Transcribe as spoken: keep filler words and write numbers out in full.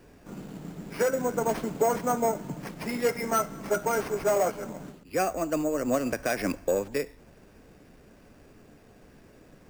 Želimo da vas upoznamo s ciljevima za koje se zalažemo. Ja onda moram, moram da kažem ovde